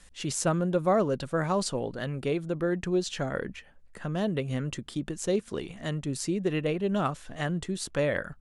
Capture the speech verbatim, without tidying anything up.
She summoned a varlet of her household and gave the bird to his charge, commanding him to keep it safely, and to see that it ate enough and to spare.